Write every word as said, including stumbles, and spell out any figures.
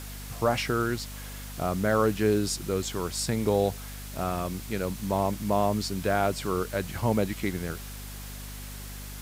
pressures, uh, marriages, those who are single, um, you know, mom, moms and dads who are ed- home educating their